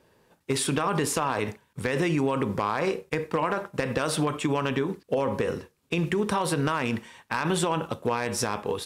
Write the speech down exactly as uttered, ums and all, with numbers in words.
is to now decide whether you want to buy a product that does what you want to do or build. In two thousand nine, Amazon acquired Zappos.